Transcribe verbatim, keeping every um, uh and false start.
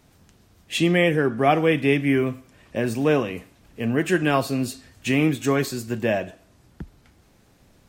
She made her Broadway debut as Lily in Richard Nelson's James Joyce's The Dead.